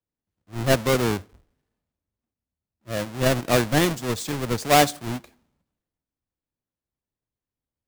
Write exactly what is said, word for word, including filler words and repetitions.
We have Brother, uh, we have our evangelist here with us last week.